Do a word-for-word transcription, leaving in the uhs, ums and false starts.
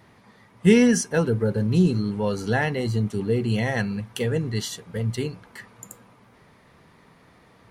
His elder brother Neil was land agent to Lady Anne Cavendish Bentinck.